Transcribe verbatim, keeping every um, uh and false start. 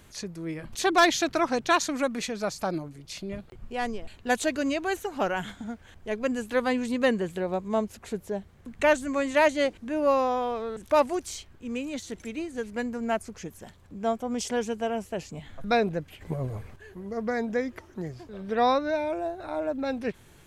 decyduje. Trzeba jeszcze trochę czasu, żeby się zastanowić, nie? Ja nie. Dlaczego nie? Bo jestem chora. Jak będę zdrowa, już nie będę zdrowa, bo mam cukrzycę. W każdym bądź razie było powódź i mnie nie szczepili ze względu na cukrzycę. No to myślę, że teraz też nie. Będę przyjmował, bo będę i koniec. Zdrowy, ale, ale będę